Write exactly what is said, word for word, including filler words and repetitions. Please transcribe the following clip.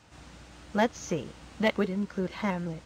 Let's see, that would include Hamlet,